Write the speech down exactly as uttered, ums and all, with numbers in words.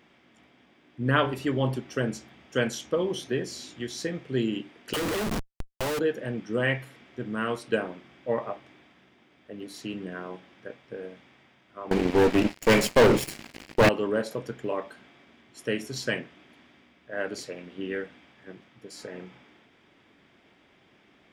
Now, if you want to trans transpose this, you simply click it, hold it, and drag the mouse down or up. And you see now that the harmony will be transposed, while the rest of the clock stays the same. Uh, the same here and the same